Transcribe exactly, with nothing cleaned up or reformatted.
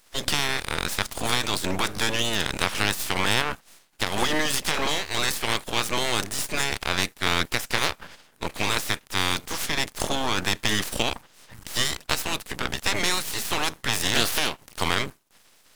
Mickey euh, s'est retrouvé dans une boîte de nuit d'Argelès-sur-Mer. Car oui, musicalement, on est sur un croisement euh, Disney avec euh, Cascada. Donc on a cette euh, touche électro euh, des pays froids qui a son lot de culpabilité, mais aussi son lot de plaisir, bien sûr, quand même.